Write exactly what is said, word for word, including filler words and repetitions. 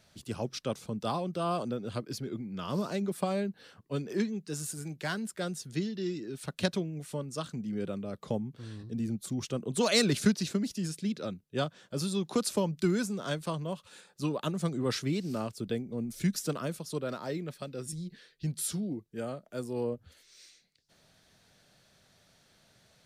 die Hauptstadt von da und da und dann hab, ist mir irgendein Name eingefallen und irgend, das, ist, das sind ganz, ganz wilde Verkettungen von Sachen, die mir dann da kommen mhm. in diesem Zustand und so ähnlich fühlt sich für mich dieses Lied an, ja, also so kurz vorm Dösen einfach noch so anfangen über Schweden nachzudenken und fügst dann einfach so deine eigene Fantasie hinzu, ja, also